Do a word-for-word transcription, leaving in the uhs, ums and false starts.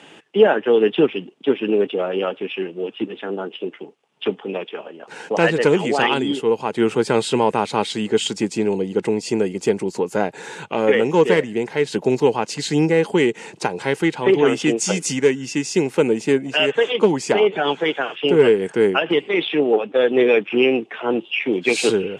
第二周的就是就是那个九二一，就是我记得相当清楚，就碰到九二一。但是整体上按理说的话，就是说像世贸大厦是一个世界金融的一个中心的一个建筑所在，呃，能够在里边开始工作的话，其实应该会展开非常多的一些积极的一些兴奋的一些一些构想，非常非常兴奋。对对，而且这是我的那个 dream come true， 就是